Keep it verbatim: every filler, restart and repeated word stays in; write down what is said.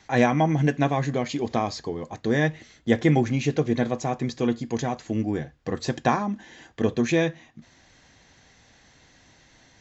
A já mám hned navážu další otázkou, jo? A to je, jak je možný, že to v dvacátém prvním století pořád funguje. Proč se ptám? Protože